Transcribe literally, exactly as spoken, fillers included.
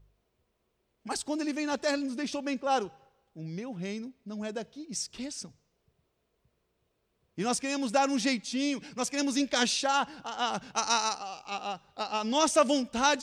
Mas quando ele veio na terra, ele nos deixou bem claro, o meu reino não é daqui, esqueçam. E nós queremos dar um jeitinho, nós queremos encaixar a, a, a, a, a, a, a nossa vontade